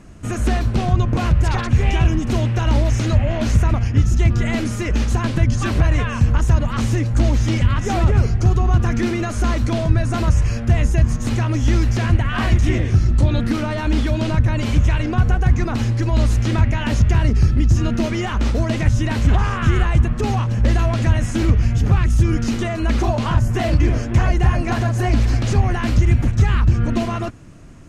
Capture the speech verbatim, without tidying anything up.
先方のバッターギャルにとったら星の王子様一撃 エムシー 三滴ジュペリ朝の熱いコーヒー味わう言葉巧みな最高目覚まし伝説つかむゆうちゃんだ兄貴この暗闇世の中に怒り瞬く間雲の隙間から光道の扉俺が開く開いたドア枝分かれする被爆する危険な高圧電流階段型前超乱切りピカ言葉の